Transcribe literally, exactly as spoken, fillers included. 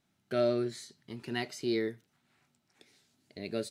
goes and connects here, and it goes